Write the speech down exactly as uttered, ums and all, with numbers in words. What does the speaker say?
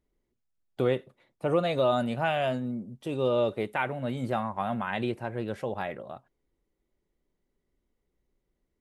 对，他说那个，你看这个给大众的印象好像马伊琍她是一个受害者。